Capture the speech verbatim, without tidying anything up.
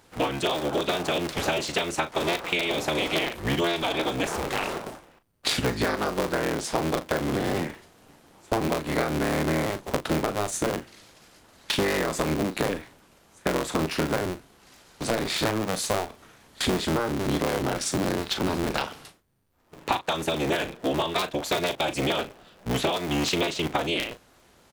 먼저 오보던 전 부산시장 사건의 피해 여성에게 위로의 말을 건넸습니다. 치르지 않아도 될 선거 때문에 선거 기간 내내 고통받았을 피해 여성분께 새로 선출된 부산시장으로서 심심한 위로의 말씀을 전합니다. 박 당선인은 오만과 독선에 빠지면 무서운 민심의 심판이